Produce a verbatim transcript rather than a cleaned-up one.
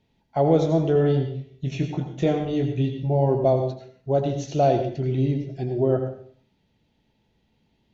I was wondering if you could tell me a bit more about what it's like to live and work